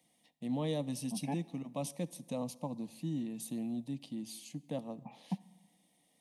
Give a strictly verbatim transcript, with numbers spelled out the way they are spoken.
Et moi, il y avait cette okay. idée que le basket, c'était un sport de filles, et c'est une idée qui est super